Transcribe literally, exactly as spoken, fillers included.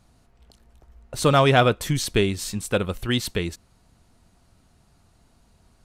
So now we have a two space instead of a three space.